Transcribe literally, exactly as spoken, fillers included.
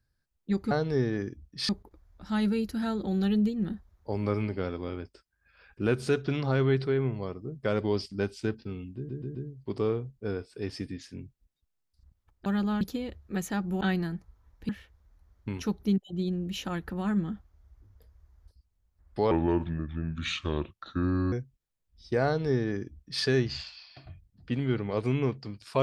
Yok yok. Yani ş- Yok. Highway to Hell onların değil mi? onların galiba, evet. Led Zeppelin'in Highway to Heaven vardı. Galiba o Led Zeppelin'di. Bu da evet A C/D C'nin. Oralardaki mesela bu aynen. Peki, Hı. çok dinlediğin bir şarkı var mı? Bu aralar dinlediğim bir şarkı. Yani şey, bilmiyorum, adını unuttum.